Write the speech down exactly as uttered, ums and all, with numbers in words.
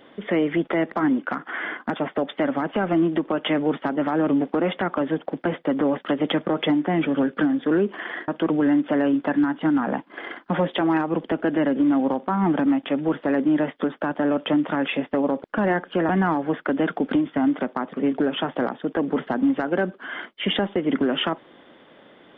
să evite panica. Această observație a venit după ce Bursa de Valori București a căzut cu peste douăsprezece la sută în jurul prânzului la turbulențele internaționale. A fost cea mai abruptă cădere din Europa, în vreme ce bursele din restul statelor central și est europene, ca reacție la au avut scăderi cuprinse între patru virgulă șase la sută, bursa din Zagreb și șase virgulă șapte la sută